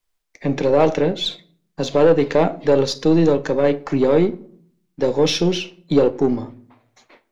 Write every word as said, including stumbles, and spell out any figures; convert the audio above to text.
Entre d'altres, es va dedicar de l'estudi del cavall crioll, de gossos i el puma.